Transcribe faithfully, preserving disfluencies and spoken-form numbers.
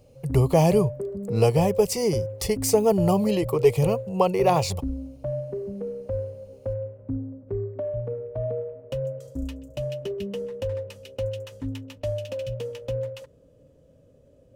ढोकाहरू लगाएपछि ठिकसँग नमिलेको देखेर म निराश भएँ।